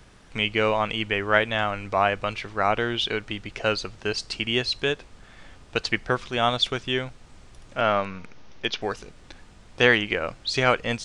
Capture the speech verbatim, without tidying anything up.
me go on eBay right now and buy a bunch of routers, it would be because of this tedious bit. But to be perfectly honest with you, um, it's worth it. There you go. See how it instantly